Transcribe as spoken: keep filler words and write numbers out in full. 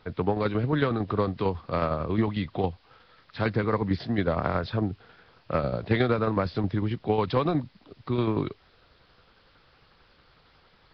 또 뭔가 좀 해보려는 그런 또 아, 의욕이 있고 잘 될 거라고 믿습니다. 아, 참 아, 대견하다는 말씀 드리고 싶고 저는 그